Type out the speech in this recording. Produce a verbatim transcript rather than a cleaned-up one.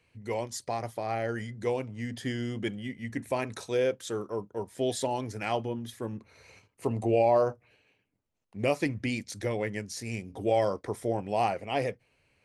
go on Spotify or you go on YouTube and you, you could find clips or, or, or full songs and albums from, from Gwar. Nothing beats going and seeing Gwar perform live. And I had,